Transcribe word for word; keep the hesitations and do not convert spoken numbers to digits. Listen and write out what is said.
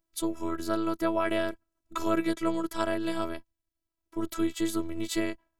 चौहड जाल्लो त्या वाड्यार घर घेतलो म्हूण थारायल्लें हावें, पूण थंयचे जमनीचे